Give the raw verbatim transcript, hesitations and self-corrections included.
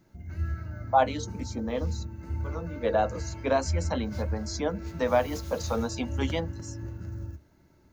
Varios prisioneros fueron liberados gracias a la intervención de varias personas influyentes.